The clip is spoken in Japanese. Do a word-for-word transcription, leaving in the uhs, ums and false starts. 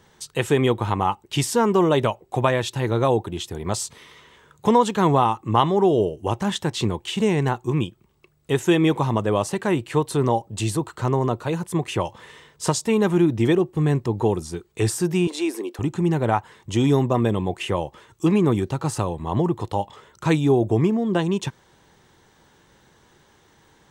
エフエム 横浜キス&ライド、小林大賀がお送りしております。この時間は守ろう私たちの綺麗な海。 エフエム 横浜では世界共通の持続可能な開発目標サステイナブルディベロップメントゴールズ エスディージーズ に取り組みながら、じゅうよんばんめの目標、海の豊かさを守ること、海洋ゴミ問題に着